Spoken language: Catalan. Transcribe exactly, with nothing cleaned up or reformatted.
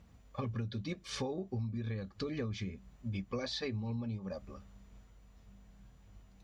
El prototip fou un bireactor lleuger, biplaça i molt maniobrable.